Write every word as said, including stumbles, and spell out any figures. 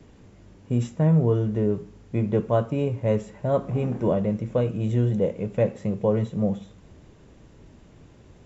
his time will the with the party has helped him to identify issues that affect Singaporeans most